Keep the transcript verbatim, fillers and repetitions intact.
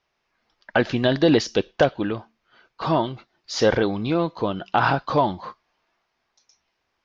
Al final del espectáculo, Kong se reunió con Aja Kong.